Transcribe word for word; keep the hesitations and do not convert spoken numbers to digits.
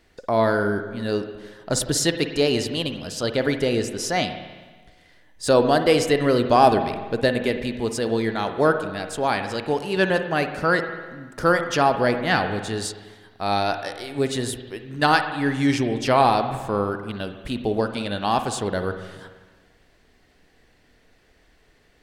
are, you know, a specific day is meaningless. Like every day is the same. So Mondays didn't really bother me. But then again, people would say, well, you're not working, that's why. And it's like, well, even at my current current job right now, which is uh, which is not your usual job for, you know, people working in an office or whatever,